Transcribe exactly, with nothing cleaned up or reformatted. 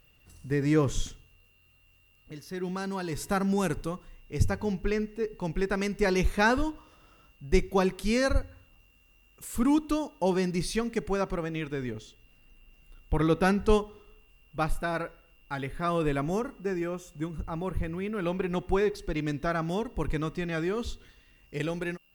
de Dios. El ser humano, al estar muerto, está complete, completamente alejado de cualquier fruto o bendición que pueda provenir de Dios. Por lo tanto, va a estar alejado del amor de Dios, de un amor genuino. El hombre no puede experimentar amor porque no tiene a Dios. El hombre no